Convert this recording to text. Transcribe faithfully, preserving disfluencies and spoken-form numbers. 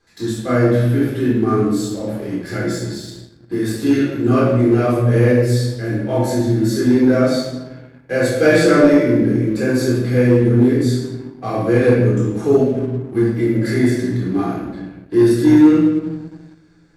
Despite fifteen months of a crisis, there's still not enough beds and oxygen cylinders, especially in the intensive care units, available to cope with increased demand. There's still